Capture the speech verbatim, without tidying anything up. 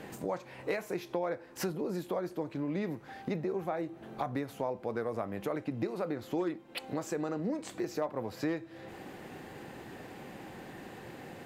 forte. Essa história, essas duas histórias estão aqui no livro e Deus vai abençoá-lo poderosamente. Olha, que Deus abençoe, uma semana muito especial para você.